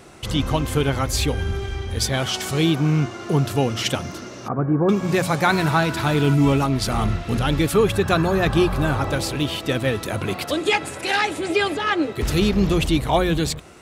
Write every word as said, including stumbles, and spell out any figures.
Die Konföderation. Es herrscht Frieden und Wohlstand. Aber die Wunden der Vergangenheit heilen nur langsam. Und ein gefürchteter neuer Gegner hat das Licht der Welt erblickt. Und jetzt greifen sie uns an! Getrieben durch die Gräuel des